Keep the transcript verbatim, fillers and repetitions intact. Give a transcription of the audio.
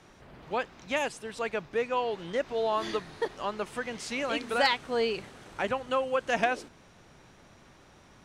What? Yes, there's like a big old nipple on the on the friggin' ceiling. Exactly. But I, I don't know what the hell.